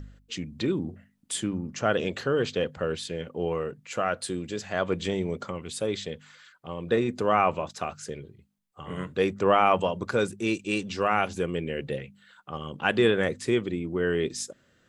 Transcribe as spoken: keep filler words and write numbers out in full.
you do to try to encourage that person or try to just have a genuine conversation, um, they thrive off toxicity. Um, mm-hmm. They thrive off because it, it drives them in their day. Um, I did an activity where it's